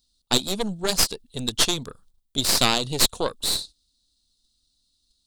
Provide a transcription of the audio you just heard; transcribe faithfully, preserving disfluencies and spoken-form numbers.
I even rested in the chamber beside his corpse.